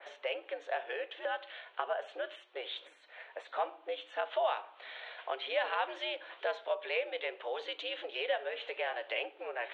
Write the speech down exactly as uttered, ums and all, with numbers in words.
des Denkens erhöht wird, aber es nützt nichts. Es kommt nichts hervor. Und hier haben Sie das Problem mit dem Positiven. Jeder möchte gerne denken und